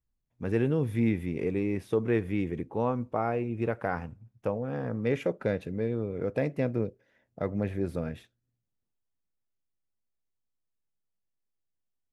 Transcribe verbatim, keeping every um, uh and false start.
Mas ele não vive, ele sobrevive, ele come, pai e vira carne. Então é meio chocante, é meio. Eu até entendo algumas visões.